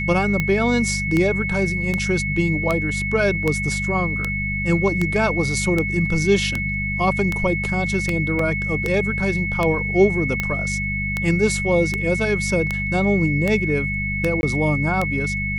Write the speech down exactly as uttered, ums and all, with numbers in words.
But on the balance, the advertising interest being wider spread was the stronger, and what you got was a sort of imposition, often quite conscious and direct, of advertising power over the press. And this was, as I have said, not only negative, that was long obvious,